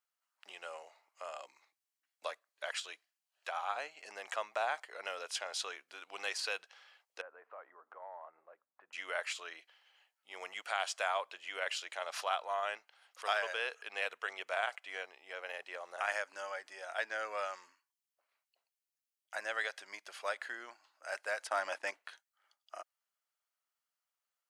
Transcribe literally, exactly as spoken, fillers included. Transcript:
you know, um, like actually die and then come back? I know that's kind of silly. When they said that they thought you were gone, like, did you actually, you know, when you passed out, did you actually kind of flatline for a little I, bit and they had to bring you back? Do you have, you have any idea on that? I have no idea. I know um, I never got to meet the flight crew. At that time, I think uh,